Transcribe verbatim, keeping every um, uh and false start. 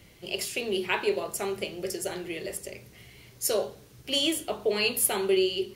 extremely happy about something which is unrealistic. So please appoint somebody